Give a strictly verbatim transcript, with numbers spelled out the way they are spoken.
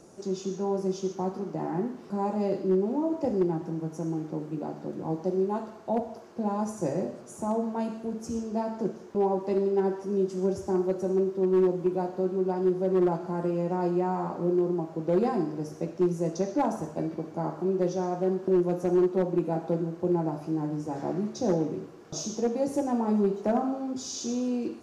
și douăzeci și patru de ani, care nu au terminat învățământul obligatoriu, au terminat opt clase sau mai puțin de atât. Nu au terminat nici vârsta învățământului obligatoriu la nivelul la care era ea în urmă cu doi ani, respectiv zece clase, pentru că acum deja avem învățământul obligatoriu până la finalizarea liceului. Și trebuie să ne mai uităm și